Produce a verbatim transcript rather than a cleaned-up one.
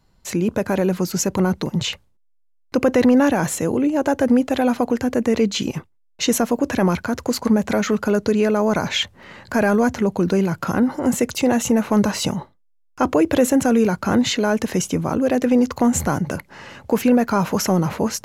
pe care le văzuse până atunci. După terminarea aseului, a dat admitere la facultatea de regie și s-a făcut remarcat cu scurtmetrajul Călătorie la oraș, care a luat locul doi la Cannes în secțiunea Cine Fondation. Apoi, prezența lui la Cannes și la alte festivaluri a devenit constantă, cu filme ca A fost sau n-a fost,